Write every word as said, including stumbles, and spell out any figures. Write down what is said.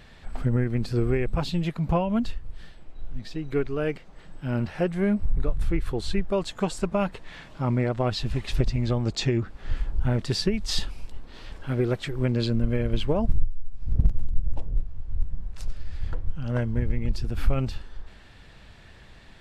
If we move into the rear passenger compartment, you can see good leg and headroom. We've got three full seat belts across the back, and we have ISOFIX fittings on the two outer seats. Have electric windows in the rear as well. And then moving into the front,